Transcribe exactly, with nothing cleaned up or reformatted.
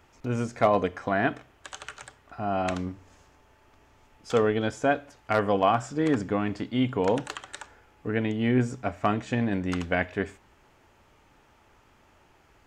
This is called a clamp. Um, so we're going to set our velocity is going to equal, we're going to use a function in the vector